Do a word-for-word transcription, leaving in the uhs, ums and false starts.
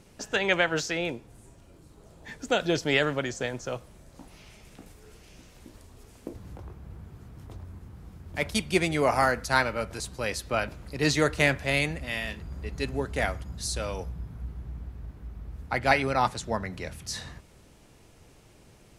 Best thing I've ever seen. It's not just me, everybody's saying so. I keep giving you a hard time about this place, but it is your campaign, and it did work out, so I got you an office warming gift.